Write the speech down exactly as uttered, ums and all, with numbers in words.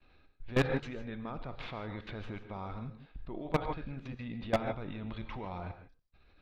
Während sie an den Marterpfahl gefesselt waren, beobachteten sie die Indianer bei ihrem Ritual.